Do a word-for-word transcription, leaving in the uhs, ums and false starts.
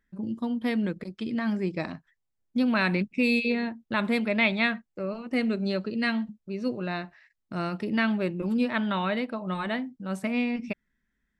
cũng không thêm được cái kỹ năng gì cả. Nhưng mà đến khi ờ, làm thêm cái này nhá, tớ thêm được nhiều kỹ năng. Ví dụ là ờ, kỹ năng về đúng như ăn nói đấy, cậu nói đấy, nó sẽ khéo